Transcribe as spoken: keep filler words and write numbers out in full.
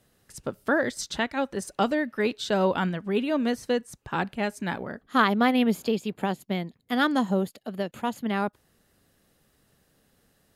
But first, check out this other great show on the Radio Misfits Podcast Network. Hi, my name is Stacey Pressman, and I'm the host of the Pressman Hour.